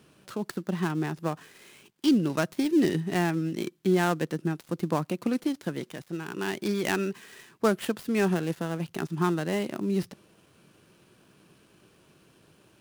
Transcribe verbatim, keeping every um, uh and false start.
Jag tror också på det här med att vara innovativ nu um, i, i arbetet med att få tillbaka kollektivtrafikresenärerna. I en workshop som jag höll i förra veckan som handlade om just